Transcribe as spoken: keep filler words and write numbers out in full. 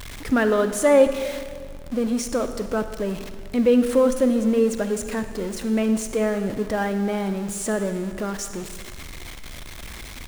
my lord, say—" Then he stopped abruptly, and being forced on his knees by his captors, remained staring at the dying man in sudden and ghastly